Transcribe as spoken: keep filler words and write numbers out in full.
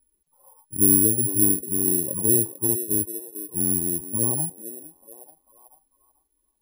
بيدرس ال- القضية في صورة إيه؟ الكاميرا